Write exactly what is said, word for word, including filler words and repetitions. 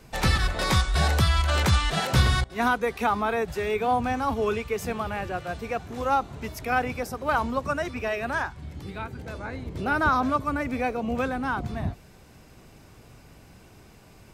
यहाँ देखे हमारे जयगांव में ना होली कैसे मनाया जाता है, ठीक है, पूरा पिचकारी के साथ। वो हम लोग को नहीं भिगाएगा ना? भिगा सकता है भाई। ना ना हम लोग को नहीं भिगाएगा, मोबाइल है ना हाथ में।